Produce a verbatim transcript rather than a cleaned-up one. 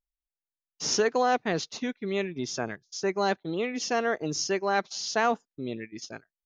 SIGLAP has two community centers, SIGLAP Community Center and SIGLAP South Community Center.